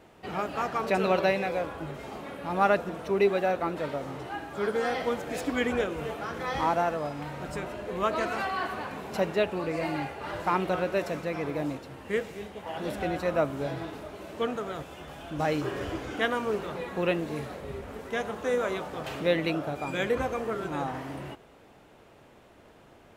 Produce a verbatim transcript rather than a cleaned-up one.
हाँ, काम चंदवरदाई नगर हमारा चूड़ी बाजार काम चल रहा था। चूड़ी बाजार कौन किसकी बिल्डिंग है वो? आर आर वाला। अच्छा, हुआ क्या था? छज्जा टूट गया, नहीं काम कर रहे थे, छज्जा गिर गया नीचे, फिर उसके नीचे दब गया। कौन दबा? भाई। क्या नाम है उनका? पूरन जी। क्या करते हैं भाई आपका? वेल्डिंग का काम। वेल्डिंग का काम कर रहे थे। हाँ।